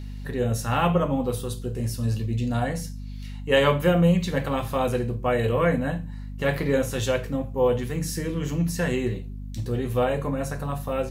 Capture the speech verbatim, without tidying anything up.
Criança, abra mão das suas pretensões libidinais. E aí, obviamente, vem aquela fase ali do pai herói, né? Que a criança, já que não pode vencê-lo, junte-se a ele. Então ele vai e começa aquela fase